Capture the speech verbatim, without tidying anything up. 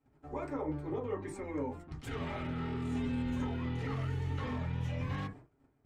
Welcome to another episode of